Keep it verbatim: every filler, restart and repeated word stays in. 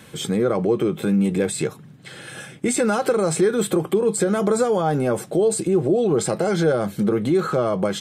Точнее, работают не для всех. И сенатор расследует структуру ценообразования в Колс и Woolworths, а также других больших